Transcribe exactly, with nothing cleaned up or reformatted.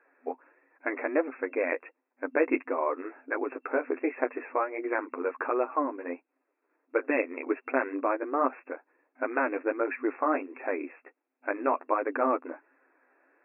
and can never forget a bedded garden that was a perfectly satisfying example of colour harmony. But then it was planned by the master, a man of the most refined taste, and not by the gardener.